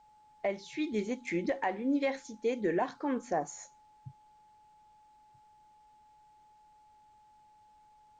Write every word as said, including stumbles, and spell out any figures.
Elle suit des études à l'université de l'Arkansas.